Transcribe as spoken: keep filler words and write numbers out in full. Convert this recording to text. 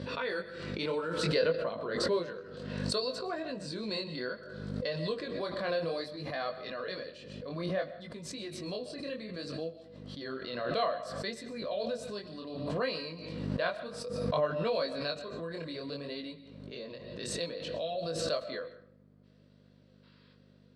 higher in order to get a proper exposure. So let's go ahead and zoom in here and look at what kind of noise we have in our image. And we have, you can see it's mostly going to be visible here in our darts. Basically all this like little grain, that's what's our noise, and that's what we're going to be eliminating in this image. All this stuff here.